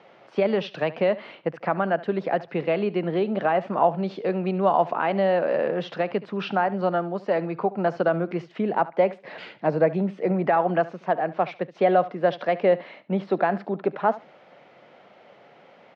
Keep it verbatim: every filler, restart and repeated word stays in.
Strecke. Jetzt kann man natürlich als Pirelli den Regenreifen auch nicht irgendwie nur auf eine äh, Strecke zuschneiden, sondern muss ja irgendwie gucken, dass du da möglichst viel abdeckst. Also da ging es irgendwie darum, dass es halt einfach speziell auf dieser Strecke nicht so ganz gut gepasst